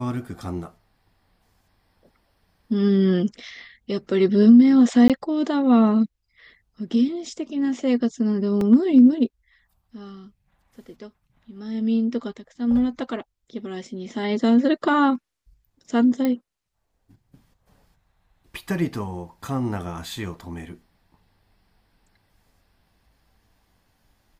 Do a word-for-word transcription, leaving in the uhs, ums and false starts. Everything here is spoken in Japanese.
歩くカンナ。うーん。やっぱり文明は最高だわ。原始的な生活なんでもう無理無理。ああ、さてと、今やみんとかたくさんもらったから、気晴らしに再三するか。散財。ぴたりとカンナが足を止める。